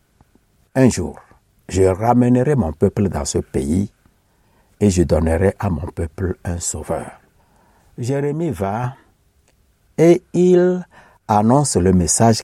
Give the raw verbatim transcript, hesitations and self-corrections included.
Un jour, je ramènerai mon peuple dans ce pays et je donnerai à mon peuple un sauveur. Jérémie va et il annonce le message